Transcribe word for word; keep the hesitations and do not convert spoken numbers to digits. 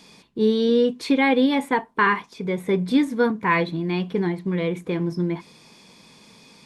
e tiraria essa parte dessa desvantagem, né, que nós mulheres temos no mercado.